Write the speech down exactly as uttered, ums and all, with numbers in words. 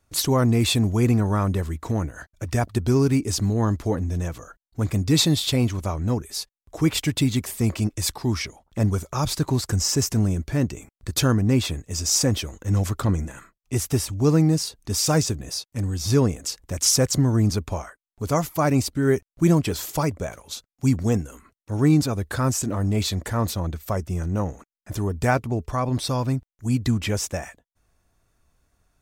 To our nation waiting around every corner, adaptability is more important than ever. When conditions change without notice, quick strategic thinking is crucial. And with obstacles consistently impending, determination is essential in overcoming them. It's this willingness, decisiveness, and resilience that sets Marines apart. With our fighting spirit, we don't just fight battles, we win them. Marines are the constant our nation counts on to fight the unknown. And through adaptable problem solving, we do just that.